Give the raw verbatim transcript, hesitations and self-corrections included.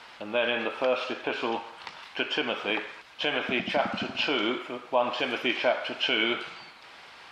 And then in the first epistle to Timothy, Timothy chapter two, First Timothy chapter two,